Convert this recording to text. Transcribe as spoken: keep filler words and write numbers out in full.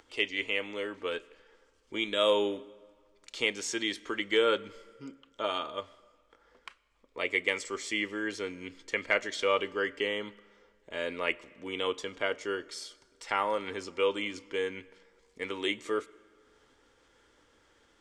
K J Hamler, but we know Kansas City is pretty good, uh, like against receivers, and Tim Patrick still had a great game. And like we know Tim Patrick's talent and his ability has been in the league for